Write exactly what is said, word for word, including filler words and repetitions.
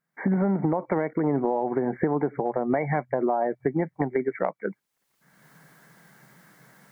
citizens not directly involved in a civil disorder may have their lives significantly disrupted.